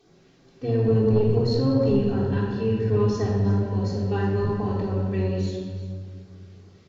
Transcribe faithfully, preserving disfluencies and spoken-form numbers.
There will be also be an acute cross segment for survival for the race.